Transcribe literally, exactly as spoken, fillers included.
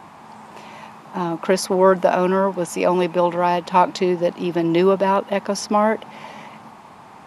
Uh, Chris Ward, the owner, was the only builder I had talked to that even knew about EchoSmart.